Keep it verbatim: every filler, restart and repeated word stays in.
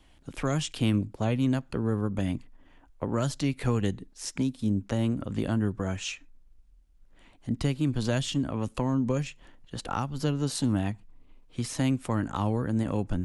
The thrush came gliding up the river bank, a rusty-coated, sneaking thing of the underbrush, and taking possession of a thorn bush just opposite of the sumac, he sang for an hour in the open.